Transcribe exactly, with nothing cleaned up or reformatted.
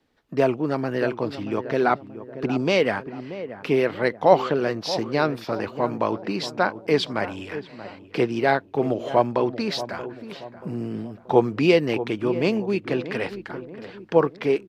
de alguna manera el concilio, que la primera que recoge la enseñanza de Juan Bautista es María, que dirá como Juan Bautista, conviene que yo mengüe y que él crezca, porque